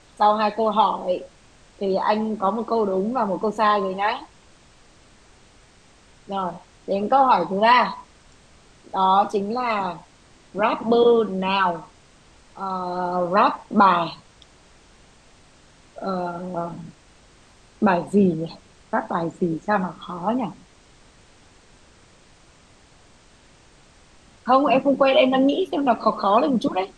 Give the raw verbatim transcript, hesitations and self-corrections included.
Sau hai câu hỏi thì anh có một câu đúng và một câu sai rồi nhé. Rồi, đến câu hỏi thứ ba. Đó chính là rapper nào uh, rap bài uh, bài gì nhỉ? Rap bài gì sao mà khó nhỉ? Không, em không quên, em đang nghĩ xem là khó khó lên một chút đấy.